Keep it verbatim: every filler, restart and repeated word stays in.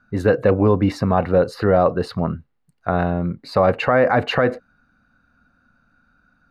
is that there will be some adverts throughout this one. Um, so I've tried, I've tried